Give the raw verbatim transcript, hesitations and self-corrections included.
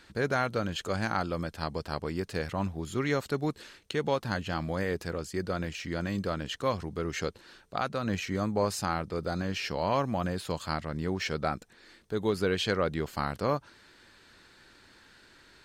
در دانشگاه علامه طباطبایی تهران حضور یافته بود که با تجمع اعتراضی دانشجویان این دانشگاه روبرو شد. بعد دانشجویان با سر دادن شعار مانع سخنرانی او شدند. به گزارش رادیو فردا